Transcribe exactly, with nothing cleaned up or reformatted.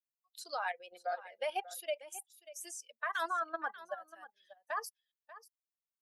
tuttular beni böyle ve hep sürekli hep sürekli ben onu anlamadım zaten. Ben